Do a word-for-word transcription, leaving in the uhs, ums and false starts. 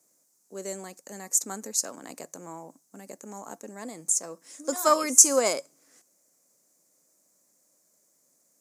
within like the next month or so when I get them all when I get them all up and running. So look nice. forward to it.